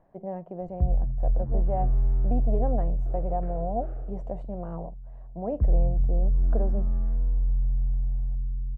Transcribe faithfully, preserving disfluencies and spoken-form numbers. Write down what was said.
Teď na nějaký veřejný akce, protože být jenom na Instagramu je strašně málo. Moji klienti, skoro z nich